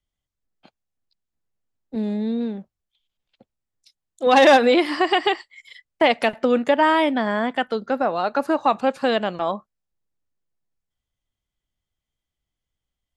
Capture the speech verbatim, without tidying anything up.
อืมไว้แบบนี้แต่การ์ตูนก็ได้นะการ์ตูนก็แบบว่าก็เพื่อความเพลิดเพลินอ่ะเนาะ